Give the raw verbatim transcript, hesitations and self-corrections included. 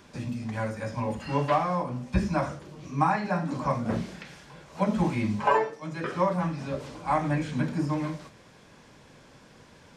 dass ich in diesem Jahr das erste Mal auf Tour war und bis nach Mailand gekommen bin und Turin. Und selbst dort haben diese armen Menschen mitgesungen.